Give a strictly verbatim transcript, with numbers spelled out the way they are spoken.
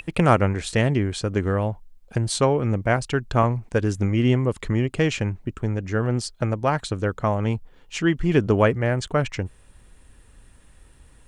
"He cannot understand you," said the girl, and so in the bastard tongue that is the medium of communication between the Germans and the blacks of their colony, she repeated the white man's question.